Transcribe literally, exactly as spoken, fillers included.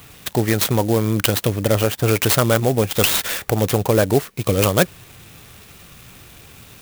więc mogłem często wdrażać te rzeczy samemu, bądź też z pomocą kolegów i koleżanek.